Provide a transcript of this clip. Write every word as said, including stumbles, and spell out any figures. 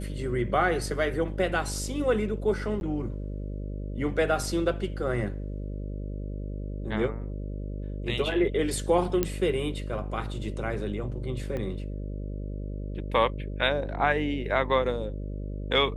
de ribeye, você vai ver um pedacinho ali do coxão duro e um pedacinho da picanha. Entendeu? Ah, então ele, eles cortam diferente, aquela parte de trás ali é um pouquinho diferente. Que top. É, aí, agora, eu,